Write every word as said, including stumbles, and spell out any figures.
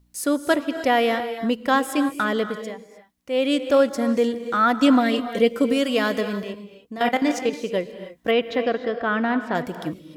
Super ഹിറ്റായ Mika Singh ആലപിച്ച തേരി തോ ഝന്ദിൽ ആദ്യമായി രഘുബീർ യാദവിന്റെ നടനശേഷികൾ പ്രേക്ഷകർക്ക് കാണാൻ സാധിക്കും.